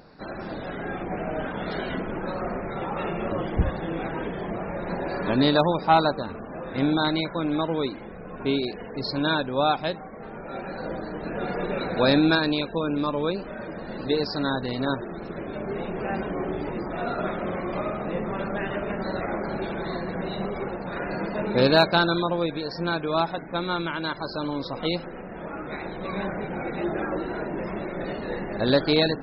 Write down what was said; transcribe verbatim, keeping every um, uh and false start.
يعني له حالتان، إما أن يكون مروي بإسناد واحد، وإما أن يكون مروي بإسنادين. فإذا كان مروي بإسناد واحد فما معنى حسن صحيح؟ التي يلي